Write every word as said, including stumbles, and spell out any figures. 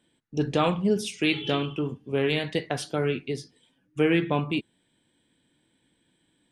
The downhill straight down to Variante Ascari is very bumpy.